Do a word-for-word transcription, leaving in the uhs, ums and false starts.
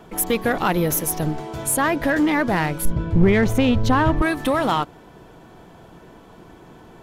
Speaker audio system, side curtain airbags, rear seat child-proof door lock,